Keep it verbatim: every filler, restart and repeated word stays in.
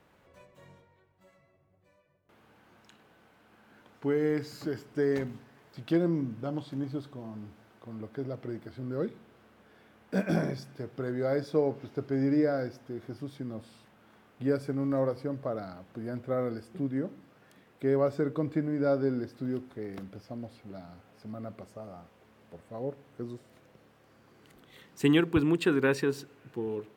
Pues, este, si quieren, damos inicios con, con lo que es la predicación de hoy. Este, previo a eso, pues te pediría, este, Jesús, si nos guías en una oración para pues, ya entrar al estudio, que va a ser continuidad del estudio que empezamos la semana pasada. Por favor, Jesús. Señor, pues muchas gracias por